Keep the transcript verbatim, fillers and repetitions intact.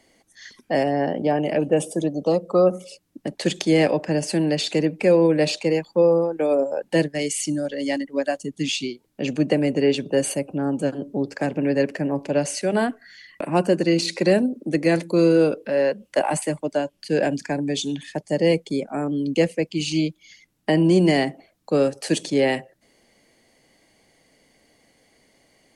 yani ew desturî dide ku Tirkiye operasyon leşkerî bike û leşkerê xwe li derveyê sînorê yani li welatê din jî ji bo demê dirêj bi dest sekandin û dikarbin wê derbikin operasyona hate dirêjkirin digel ku di esê xwe de tu em dikarin bêjin xeterekî an gefekî jî nîne ku Tirkiye